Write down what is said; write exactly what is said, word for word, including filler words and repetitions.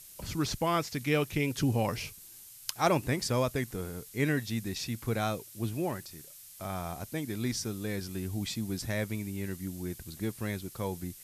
response to Gayle King too harsh? I don't think so. I think the energy that she put out was warranted. Uh, I think that Lisa Leslie, who she was having the interview with, was good friends with Kobe.